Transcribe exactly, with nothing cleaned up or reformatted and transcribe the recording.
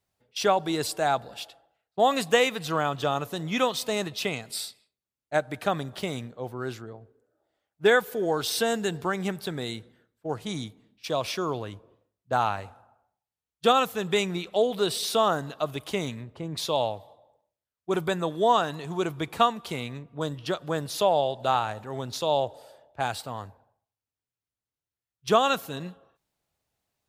shall be established. As long as David's around, Jonathan, you don't stand a chance at becoming king over Israel. Therefore, send and bring him to me, for he shall surely die. Jonathan, being the oldest son of the king, King Saul, would have been the one who would have become king when, when Saul died or when Saul passed on. Jonathan